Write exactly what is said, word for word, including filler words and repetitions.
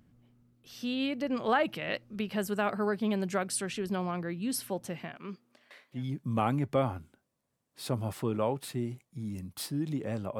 He didn't like it because without her working in the drugstore, she was no longer useful to him. De mange børn, som har fået lov til i en tidlig alder